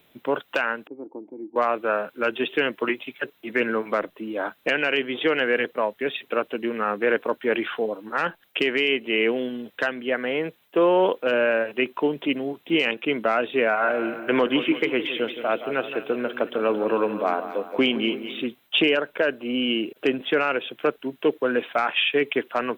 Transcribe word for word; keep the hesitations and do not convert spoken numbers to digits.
importante per quanto riguarda la gestione politica attiva in Lombardia. È una revisione vera e propria, si tratta di una vera e propria riforma che vede un cambiamento eh, dei contenuti anche in base alle modifiche che ci sono state in assetto del mercato del lavoro lombardo. Quindi si cerca di attenzionare soprattutto quelle fasce che fanno